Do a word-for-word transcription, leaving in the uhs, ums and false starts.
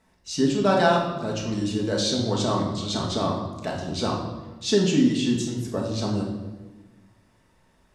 协助大家来处理一些在生活上、职场上、感情上，甚至于是亲子关系上面